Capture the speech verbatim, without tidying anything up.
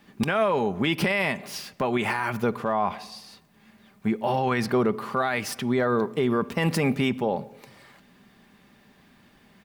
No, we can't, but we have the cross. We always go to Christ. We are a repenting people.